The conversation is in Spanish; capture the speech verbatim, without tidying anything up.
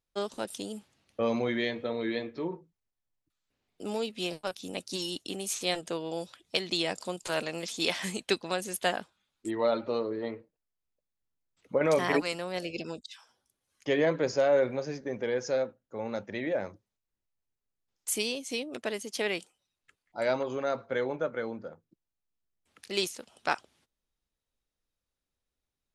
Todo, Joaquín, Todo muy bien, todo muy bien. ¿Tú? muy bien, Joaquín, aquí iniciando el día con toda la energía. ¿Y tú cómo has estado? Igual, todo bien. Bueno, Ah, quería, bueno, me alegré mucho. quería empezar, no sé si te interesa, con una trivia. Sí, sí, me parece chévere. Hagamos una pregunta, pregunta. Listo, va.